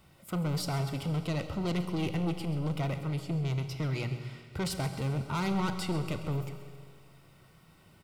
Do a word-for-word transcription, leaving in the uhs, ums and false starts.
from both sides. We can look at it politically, and we can look at it from a humanitarian perspective. And I want to look at both